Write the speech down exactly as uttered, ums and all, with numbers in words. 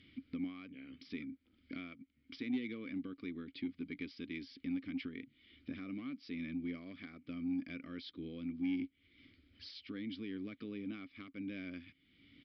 the mod yeah. scene. Uh, San Diego and Berkeley were two of the biggest cities in the country that had a mod scene, and we all had them at our school, and we, strangely or luckily enough, happened to